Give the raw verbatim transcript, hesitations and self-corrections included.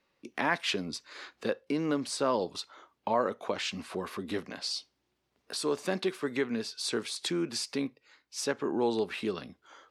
actions that in themselves are a question for forgiveness. So authentic forgiveness serves two distinct, separate roles of healing.